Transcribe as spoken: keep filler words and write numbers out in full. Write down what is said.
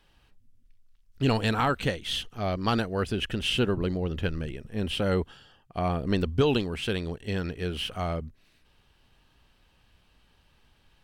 you know, in our case, uh, my net worth is considerably more than ten million dollars. And so, uh, I mean, the building we're sitting in is, uh,